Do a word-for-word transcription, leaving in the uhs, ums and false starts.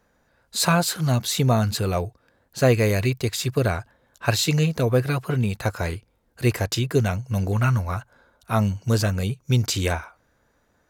सा-सोनाब सिमा ओनसोलाव जायगायारि टेक्सिफोरा हारसिङै दावबायग्राफोरनि थाखाय रैखाथि गोनां नंगौना नङा आं मोजाङै मिन्थिया।